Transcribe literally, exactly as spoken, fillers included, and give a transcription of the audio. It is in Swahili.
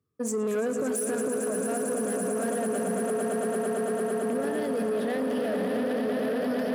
Zimewekwa safu kwa safu na duara la duara lenye rangi ya